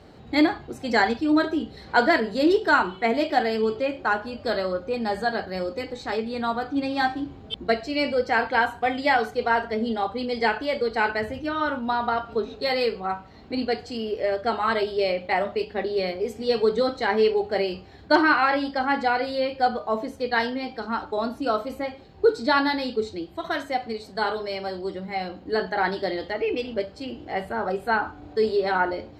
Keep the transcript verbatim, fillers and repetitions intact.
है ना, उसकी जाने की उम्र थी। अगर यही काम पहले कर रहे होते, ताकीद कर रहे होते, नजर रख रहे होते, तो शायद ये नौबत ही नहीं आती। बच्चे ने दो चार क्लास पढ़ लिया, उसके बाद कहीं नौकरी मिल जाती है दो चार पैसे की, और माँ बाप खुश कि अरे वाह मेरी बच्ची कमा रही है, पैरों पे खड़ी है, इसलिए वो जो चाहे वो करे। कहाँ आ रही, कहाँ जा रही है, कब ऑफिस के टाइम है, कहाँ कौन सी ऑफिस है, कुछ जाना नहीं, कुछ नहीं। फखर से अपने रिश्तेदारों में वो जो है लंतरानी करने लगता है, अरे मेरी बच्ची ऐसा वैसा। तो ये हाल है।